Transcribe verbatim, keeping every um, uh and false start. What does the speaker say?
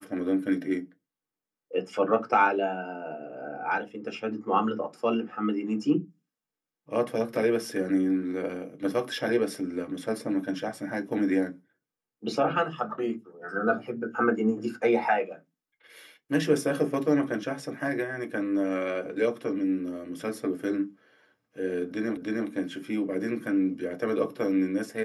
في رمضان كانت إيه؟ اتفرّجت على عارف أنت شهادة معاملة أطفال لمحمد هنيدي؟ آه اتفرّجت عليه بس يعني ال ما اتفرّجتش عليه بس المسلسل ما كانش أحسن حاجة كوميدي يعني. بصراحة أنا حبيته، يعني أنا باحب محمد هنيدي في أي حاجة. ماشي بس آخر فترة ما كانش أحسن حاجة يعني كان آه، ليه أكتر من آه، مسلسل وفيلم. آه، الدنيا الدنيا ما كانش فيه وبعدين كان بيعتمد أكتر إن الناس هي